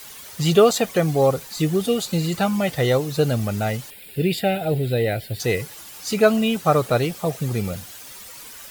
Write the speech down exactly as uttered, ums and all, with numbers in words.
जिद' सेप्टेम्बर जिगुजौ स्निजिथाम मायथाइयाव जोनोम मोननाय ऋचा आहूजाया सासे सिगांनि भारतारि फावखुंग्रिमोन।